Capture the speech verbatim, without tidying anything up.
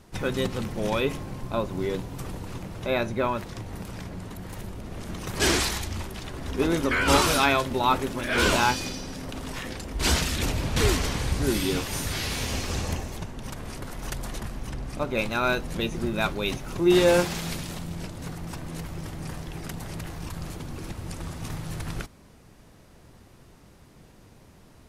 Turned into boy. That was weird. Hey, how's it going? Really, the moment I unblock is when you attack. Screw you. Okay, now that basically that way is clear.